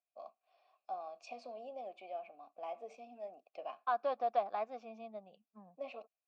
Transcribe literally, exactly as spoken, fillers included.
呃，千颂伊那个剧叫什么？来自星星的你，对吧？啊，对对对，来自星星的你。嗯，那时候